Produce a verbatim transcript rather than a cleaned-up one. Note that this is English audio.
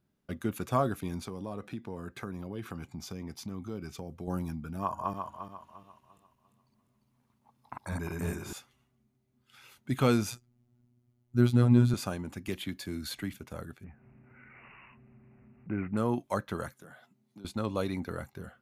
like good photography, and so a lot of people are turning away from it and saying it's no good. It's all boring and banal, and it is, because there's no news assignment to get you to street photography. There's no art director. There's no lighting director.